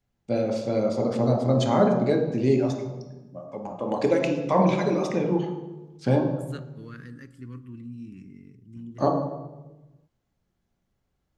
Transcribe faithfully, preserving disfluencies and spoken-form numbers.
ف ف فأنا فأنا فأنا مش عارف بجد ليه أصلًا؟ ما طب ما طب ما كده أكيد طعم الحاجة الأصلي هيروح، فاهم؟ بالظبط، هو الاكل برضو ليه ليه ليه آه.